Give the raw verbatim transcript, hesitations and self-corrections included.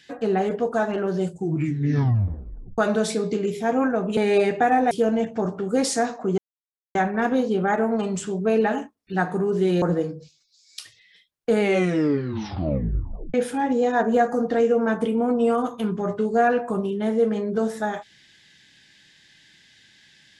en la época de los descubrimientos, cuando se utilizaron los vientos para las naciones portuguesas, cuyas naves llevaron en sus velas la cruz de orden. Eh, Faria había contraído matrimonio en Portugal con Inés de Mendoza